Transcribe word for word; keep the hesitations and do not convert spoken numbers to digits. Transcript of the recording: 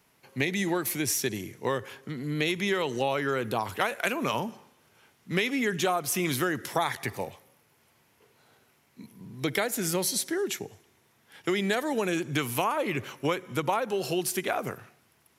Maybe you work for the city, or maybe you're a lawyer, a doctor. I, I don't know. Maybe your job seems very practical. But God says it's also spiritual. That we never want to divide what the Bible holds together.